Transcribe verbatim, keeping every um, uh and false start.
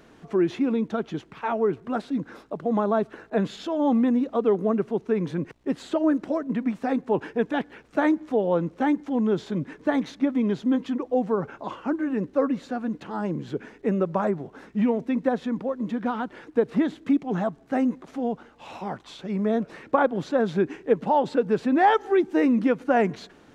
for His healing touch, His power, His blessing upon my life, and so many other wonderful things. And it's so important to be thankful. In fact, thankful and thankfulness and thanksgiving is mentioned over one hundred thirty-seven times in the Bible. You don't think that's important to God? That His people have thankful hearts. Amen. The Bible says that, and Paul said this, in everything give thanks.